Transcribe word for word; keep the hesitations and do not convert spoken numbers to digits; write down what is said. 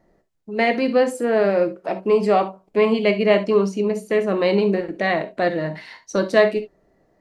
मैं भी बस अ, अपनी जॉब में ही लगी रहती हूँ, उसी में से समय नहीं मिलता है, पर अ, सोचा कि